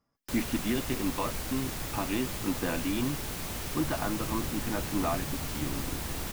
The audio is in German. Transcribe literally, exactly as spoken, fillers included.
Sie studierte in Boston, Paris und Berlin unter anderem internationale Beziehungen.